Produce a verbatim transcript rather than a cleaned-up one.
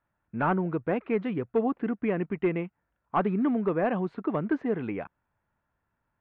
நான் உங்க பேக்கேஜை எப்பவோ திருப்பி அனுப்பிட்டேனே, அது இன்னும் உங்க வேர் ஹவுஸுக்கு வந்து சேரலையா?